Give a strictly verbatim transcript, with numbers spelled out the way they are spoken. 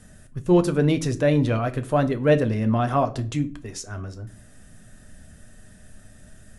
With thought of Anita's danger, I could find it readily in my heart to dupe this Amazon.